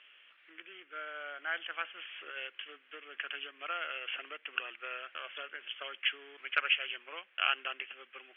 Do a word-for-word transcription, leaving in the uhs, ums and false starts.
እንግዲህ በናይል ተፋሰስ ትብብር ከተጀመረ ሰንበት ብሏል። በአስራ ዘጠኝ ስልሳዎቹ መጨረሻ ጀምሮ አንዳንድ የትብብር